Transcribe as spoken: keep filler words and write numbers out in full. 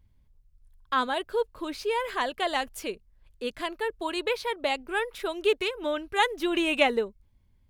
আমার খুব খুশি আর হালকা লাগছে, এখানকার পরিবেশ আর ব্যাকগ্রাউন্ড সঙ্গীতে মনপ্রাণ জুড়িয়ে গেল।